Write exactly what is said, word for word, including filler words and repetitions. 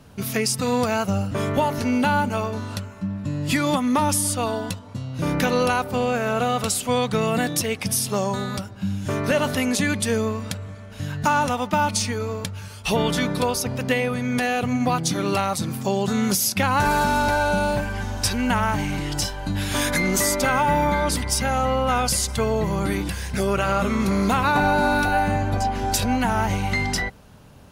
Face the weather, one thing I know, you are my soul. Got a life ahead of us, we're gonna take it slow. Little things you do, I love about you. Hold you close like the day we met and watch our lives unfold in the sky tonight. And the stars will tell our story, no doubt in my mind tonight.